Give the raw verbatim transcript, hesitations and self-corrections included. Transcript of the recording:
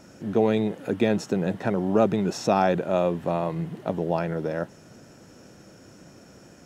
going against and, and kind of rubbing the side of, um, of the liner there.